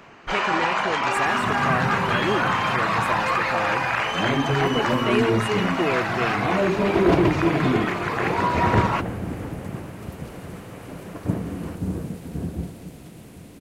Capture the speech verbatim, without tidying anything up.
Pick a natural disaster card, any natural disaster card, and how much fails in board game.